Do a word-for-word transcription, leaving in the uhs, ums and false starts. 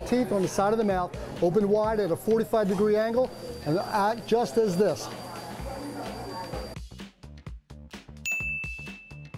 Teeth on the side of the mouth, open wide at a forty-five degree angle, and act just as this.